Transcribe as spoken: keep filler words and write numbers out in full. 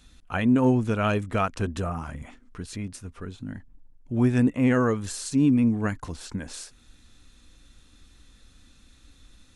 "I know that I've got to die," proceeds the prisoner, with an air of seeming recklessness.